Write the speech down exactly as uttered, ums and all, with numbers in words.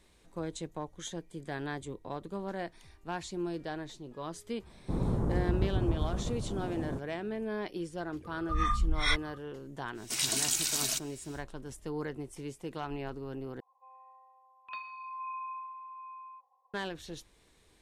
koje će pokušati da nađu odgovore. Vaši moji današnji gosti, Milan Milošević, novinar Vremena, i Zoran Panović, novinar Danas. Nešto to što nisam rekla da ste urednici, vi ste i glavni i odgovorni urednici. Najlepše što